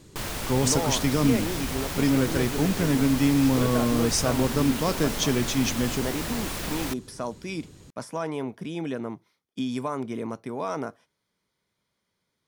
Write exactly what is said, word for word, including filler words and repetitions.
că o să câștigăm primele trei puncte, ne gândim să abordăm toate cele cinci meciuri. Наряду с книгой Псалтырь, посланием к римлянам и Евангелием от Иоанна